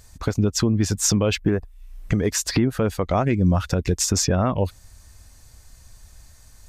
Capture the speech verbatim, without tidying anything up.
Präsentationen, wie es jetzt zum Beispiel im Extremfall Ferrari gemacht hat letztes Jahr, auch